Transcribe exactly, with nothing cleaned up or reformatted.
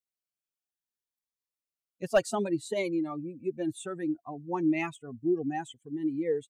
It's like somebody saying, you know, you, you've been serving a one master, a brutal master for many years,